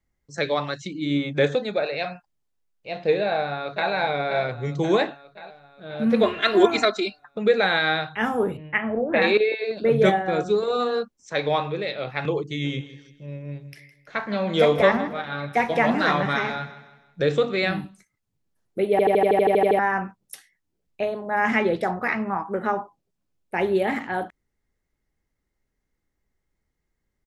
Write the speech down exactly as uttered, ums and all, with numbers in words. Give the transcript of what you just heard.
Sài Gòn mà chị đề xuất như vậy là em em thấy là khá là hứng thú ấy. Ờ, thế còn ăn uống thì sao chị? Không biết là À, ôi, ừm, ăn uống cái hả? Bây ẩm thực ở giờ giữa Sài Gòn với lại ở Hà Nội thì ừm, khác nhau chắc nhiều không, chắn và chắc có món chắn là nào nó khác. mà đề xuất với Ừ. em? Bây giờ à, em à, hai vợ chồng có ăn ngọt được không? Tại vì á, ở